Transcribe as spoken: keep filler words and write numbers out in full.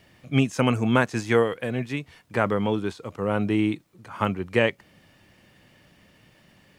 meet someone who matches your energy, Gabor modus operandi, one hundred Geck.